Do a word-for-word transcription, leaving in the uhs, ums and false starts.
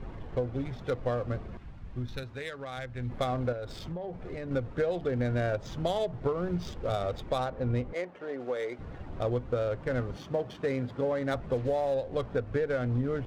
police department, who says they arrived and found uh, smoke in the building and a small burn uh, spot in the entryway uh, with the kind of smoke stains going up the wall. It looked a bit unusual.